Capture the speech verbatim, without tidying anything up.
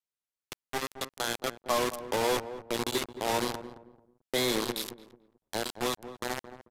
out of only on themes and was known